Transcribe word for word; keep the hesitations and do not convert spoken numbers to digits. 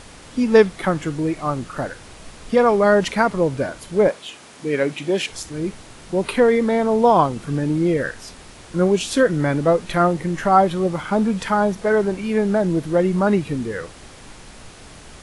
he lived comfortably on credit. He had a large capital of debts which, laid out judiciously, will carry a man along for many years, and in which certain men about town contrive to live a hundred times better than even men with ready money can do.